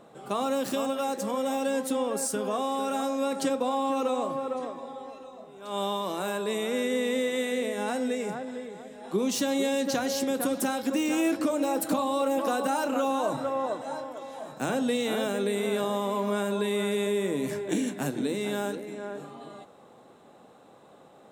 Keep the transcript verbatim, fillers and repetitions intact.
کار خلقت هنر تو صغارا و کبارا یا علی علی گوشه چشم تو تقدیر کند کار قدر را علی علی یا علی علی علی